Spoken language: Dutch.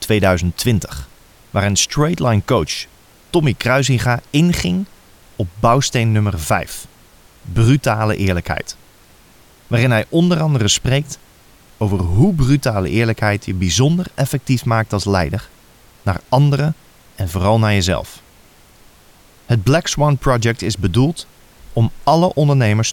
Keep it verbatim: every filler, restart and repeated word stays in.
tweeduizend twintig, waarin straightline coach Tommy Kruisinga inging op bouwsteen nummer vijf, brutale eerlijkheid. Waarin hij onder andere spreekt over hoe brutale eerlijkheid je bijzonder effectief maakt als leider, naar anderen en vooral naar jezelf. Het Black Swan Project is bedoeld om alle ondernemers